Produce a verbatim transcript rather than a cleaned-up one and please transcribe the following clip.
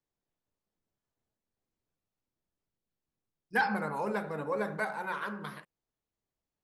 لا، ما انا بقول لك ما انا بقول لك بقى انا عن